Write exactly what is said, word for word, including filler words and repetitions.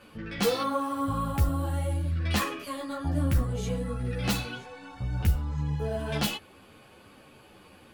Boy, how can I lose you?